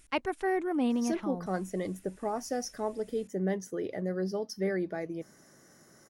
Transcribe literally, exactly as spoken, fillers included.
I preferred remaining Simple at home. Simple consonants, the process complicates immensely, and the results vary by the...